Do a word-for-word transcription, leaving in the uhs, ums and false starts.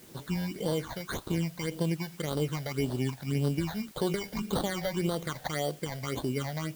ਕਿਉਂਕਿ ਸਕੂਲ ਤੋਂ ਕੋਈ ਪੁਰਾਣੇ ਫੰਡਾਂ ਦੀ ਜ਼ਰੂਰਤ ਨਹੀਂ ਹੁੰਦੀ ਸੀ। ਤੁਹਾਡੇ ਇੱਕ ਸਾਲ ਦਾ ਜਿੰਨਾ ਖਰਚਾ ਪੈਂਦਾ ਸੀਗਾ ਹਨਾ